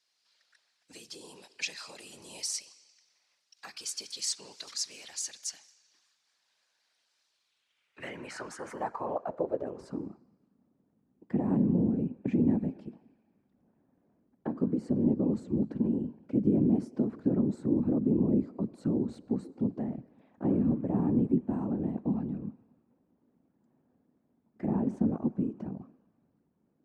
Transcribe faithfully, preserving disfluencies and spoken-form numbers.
Vidím, že chorý nie si. Aký ste ti smútok zviera srdce. Veľmi som sa zľakol a povedal som: Kráľ môj, ži na veky. Ako by som nebol smutný, keď je mesto, v ktorom sú hroby mojich otcov, spustnuté a jeho brány vypálené ohňom. Kráľ sa ma opýtal: